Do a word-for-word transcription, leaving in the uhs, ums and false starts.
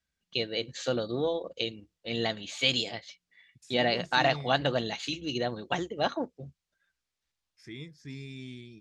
que en solo dúo en, en la miseria. Así. Y ahora, sí, ahora sí. jugando con la Sylvie quedamos igual debajo. Po. Sí, sí.